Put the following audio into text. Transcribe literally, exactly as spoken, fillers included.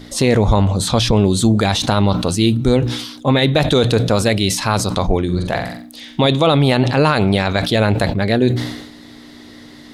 szélrohamhoz hasonló zúgás támadt az égből, amely betöltötte az egész házat, ahol ültek. Majd valamilyen lángnyelvek jelentek meg előtt,